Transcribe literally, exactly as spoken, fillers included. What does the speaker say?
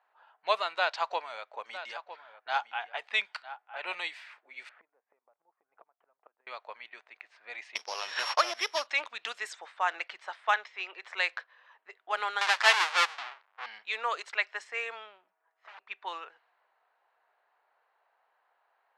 More than that, hakuwa amewekwa media. Na I, I think I don't know if you've comedy, you think it's very simple and just oh yeah, people think we do this for fun, like it's a fun thing. It's like wanaonanga kani hobby. You know, it's like the same people